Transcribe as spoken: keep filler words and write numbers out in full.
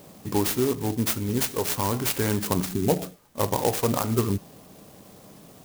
Die Busse wurden zunächst auf Fahrgestellen von Ford, aber auch von anderen